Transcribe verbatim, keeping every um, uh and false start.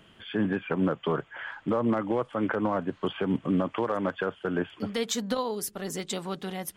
cinci de semnături. Doamna Goț încă nu a depus semnătura în această listă. Deci douăsprezece voturi ați